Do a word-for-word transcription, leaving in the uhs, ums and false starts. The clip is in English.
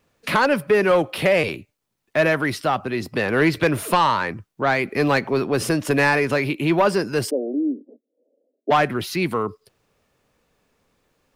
kind of been okay at every stop that he's been, or he's been fine, right? And like with, with Cincinnati, it's like he, he wasn't this elite wide receiver.